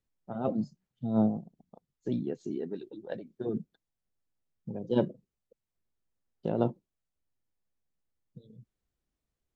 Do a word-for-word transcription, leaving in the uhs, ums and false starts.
आप। हाँ, सही है सही है, बिल्कुल, वेरी गुड। गजब। चलो। हम्म।